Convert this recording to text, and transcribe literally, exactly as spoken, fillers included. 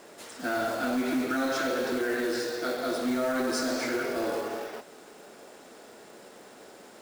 Uh, and we can branch out into areas as we are in the centre of